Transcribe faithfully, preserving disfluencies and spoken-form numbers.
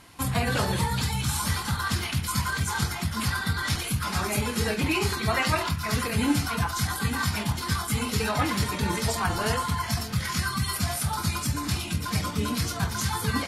Ayo coba. Nói này bây giờ cái biết thì có đẹp quá. Em cứ nhìn anh đọc, nhìn anh đọc, nhìn thì có những cái hình gì bốc màn với.